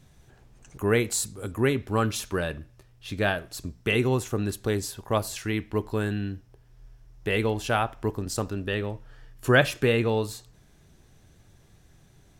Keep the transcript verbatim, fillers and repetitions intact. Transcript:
Great, a great brunch spread. She got some bagels from this place across the street, Brooklyn Bagel Shop, Brooklyn something bagel. Fresh bagels.